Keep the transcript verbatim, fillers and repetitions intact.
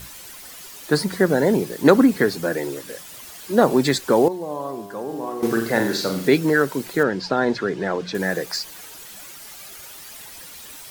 Doesn't care about any of it. Nobody cares about any of it. No, we just go along, go along and pretend there's some big miracle cure in science right now with genetics.